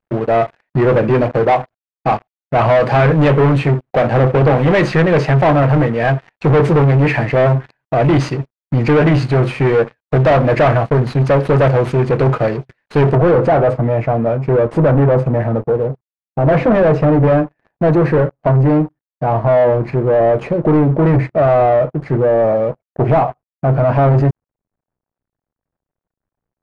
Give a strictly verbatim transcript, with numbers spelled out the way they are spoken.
五的一个稳定的回报啊，然后它你也不用去管它的波动，因为其实那个钱放那儿，它每年就会自动给你产生呃利息，你这个利息就去回到你的账上，或者你去再做再投资就都可以，所以不会有价格层面上的这个资本利得层面上的波动啊。那剩下的钱里边，那就是黄金，然后这个全固定固定呃这个股票，那可能还有一些